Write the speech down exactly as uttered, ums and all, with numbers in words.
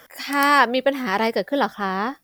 ค่ะ มีปัญหาอะไรเกิดขึ้นเหรอคะ?